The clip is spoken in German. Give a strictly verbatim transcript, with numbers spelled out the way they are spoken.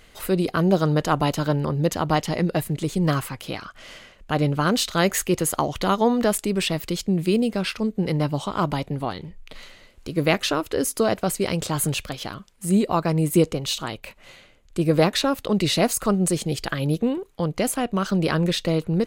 Für die anderen Mitarbeiterinnen und Mitarbeiter im öffentlichen Nahverkehr. Bei den Warnstreiks geht es auch darum, dass die Beschäftigten weniger Stunden in der Woche arbeiten wollen. Die Gewerkschaft ist so etwas wie ein Klassensprecher. Sie organisiert den Streik. Die Gewerkschaft und die Chefs konnten sich nicht einigen und deshalb machen die Angestellten mit